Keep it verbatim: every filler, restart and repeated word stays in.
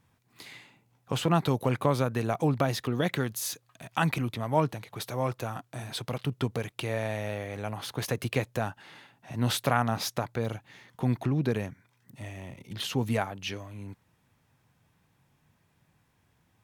Ho suonato qualcosa della Old Bicycle Records anche l'ultima volta, anche questa volta, eh, soprattutto perché la nos- questa etichetta eh, nostrana sta per concludere eh, il suo viaggio in